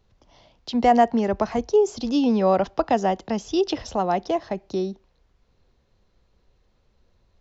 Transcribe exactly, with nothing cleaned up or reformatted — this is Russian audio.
чемпионат мира по хоккею среди юниоров показать россия чехословакия хоккей